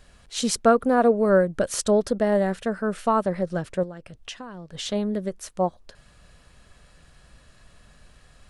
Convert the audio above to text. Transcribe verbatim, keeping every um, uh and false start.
She spoke not a word, but stole to bed after her father had left her like a child ashamed of its fault.